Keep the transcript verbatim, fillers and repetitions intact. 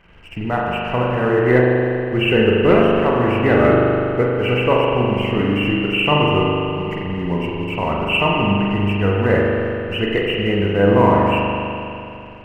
If you map this colour area here, we're seeing the burst colour is yellow, but as I start to pull them through, you see that some of them, I'm getting new ones all the time, but some of them begin to go red as they get to the end of their lives.